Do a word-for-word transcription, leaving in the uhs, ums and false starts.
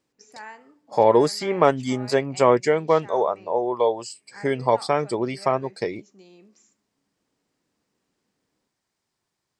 何老師問現正在將軍澳銀澳路勸學生早啲返屋企